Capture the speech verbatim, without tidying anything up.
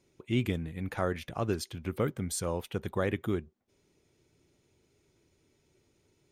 Egan encouraged others to devote themselves to the greater good.